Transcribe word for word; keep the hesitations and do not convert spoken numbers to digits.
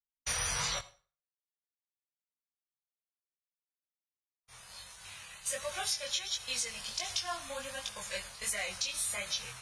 Se poproskę czuć is an architectural monument of the eighteenth century.